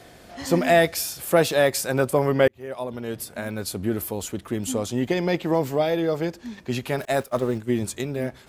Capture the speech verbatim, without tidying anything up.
Some eggs, fresh eggs, and that one we make here alle minuut, and it's a beautiful sweet cream sauce. And you can make your own variety of it, because you can add other ingredients in there.